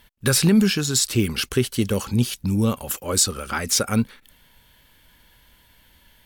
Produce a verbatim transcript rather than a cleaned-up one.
Das limbische System spricht jedoch nicht nur auf äußere Reize an,